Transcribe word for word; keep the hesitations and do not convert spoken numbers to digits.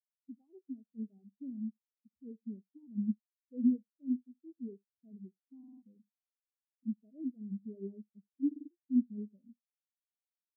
He got his notes from God's hand, appears in the Academy, where he had spent the happiest part of his childhood, and settled down to a life of peace and labor.